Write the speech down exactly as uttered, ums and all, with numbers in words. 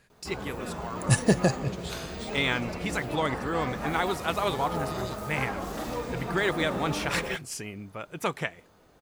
ridiculous armor. And he's like blowing through him. And I was, as I was watching this, I was like, man, it'd be great if we had one shotgun scene, but it's okay.